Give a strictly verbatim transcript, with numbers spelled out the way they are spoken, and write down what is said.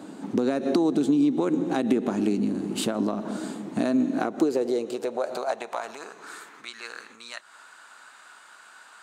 Beratur tu sendiri pun ada pahalanya, insya-Allah. Dan apa saja yang kita buat tu ada pahala bila niat